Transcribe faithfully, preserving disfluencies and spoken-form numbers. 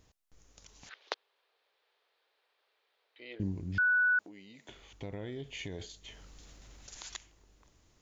фильм Джон Уик вторая часть.